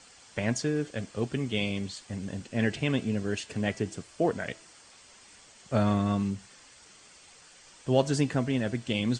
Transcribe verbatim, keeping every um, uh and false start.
expansive and open games and an entertainment universe connected to Fortnite. Um, the Walt Disney Company and Epic Games